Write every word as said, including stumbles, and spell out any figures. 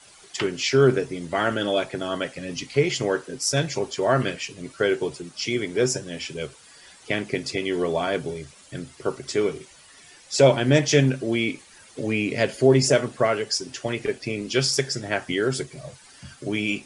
to ensure that the environmental, economic, and education work that's central to our mission and critical to achieving this initiative can continue reliably in perpetuity. So I mentioned we we had forty-seven projects in twenty fifteen, just six and a half years ago. We